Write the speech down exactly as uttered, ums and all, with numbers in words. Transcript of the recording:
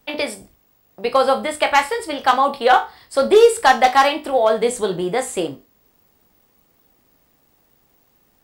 is because of this capacitance will come out here. So, these the current through all this will be the same.